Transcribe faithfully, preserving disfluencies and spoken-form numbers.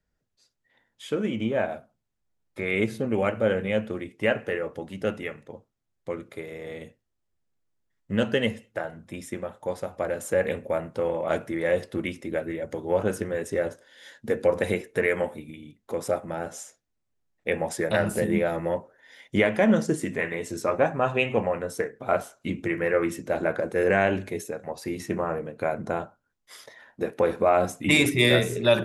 Yo diría que es un lugar para venir a turistear, pero poquito tiempo, porque no tenés tantísimas cosas para hacer en cuanto a actividades turísticas, diría, porque vos recién me decías deportes extremos y cosas más Ah, emocionantes, sí. digamos. Y acá no sé si tenés eso, acá es más bien como, no sé, vas y primero visitas la catedral, que es hermosísima, a mí me encanta. Después vas y Sí, sí, eh, visitas. la